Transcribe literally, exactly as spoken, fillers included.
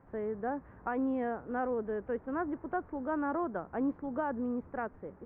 да, а не народа. То есть у нас депутат слуга народа, а не слуга администрации.